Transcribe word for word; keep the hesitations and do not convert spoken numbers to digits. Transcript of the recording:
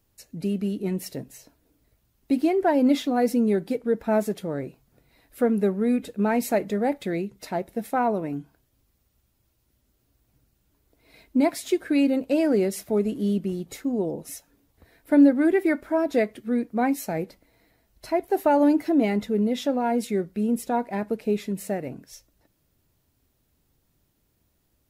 D B instance. Begin by initializing your Git repository. From the root MySite directory, type the following. Next, you create an alias for the E B tools. From the root of your project, root MySite, type the following command to initialize your Beanstalk application settings.